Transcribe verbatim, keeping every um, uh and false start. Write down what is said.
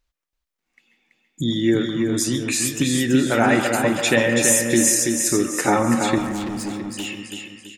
Ihr Musikstil reicht von Jazz bis zur Country-Musik.